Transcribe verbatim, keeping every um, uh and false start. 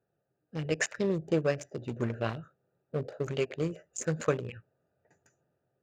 À l'extrémité ouest du boulevard, on trouve l'église Saint-Folien.